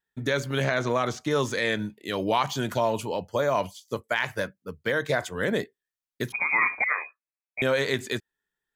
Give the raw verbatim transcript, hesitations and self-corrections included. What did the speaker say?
Desmond has a lot of skills, and you know, watching the college football playoffs, the fact that the Bearcats were in it, it's you know, it's it's